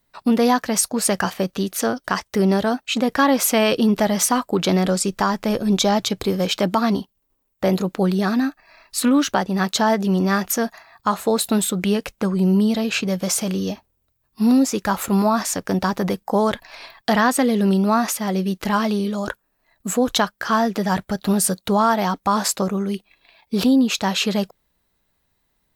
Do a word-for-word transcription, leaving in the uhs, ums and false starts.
unde ea crescuse ca fetiță, ca tânără și de care se interesa cu generozitate în ceea ce privește banii. Pentru Poliana, slujba din acea dimineață a fost un subiect de uimire și de veselie. Muzica frumoasă cântată de cor, razele luminoase ale vitraliilor, vocea caldă dar pătrunzătoare a pastorului, liniștea și rec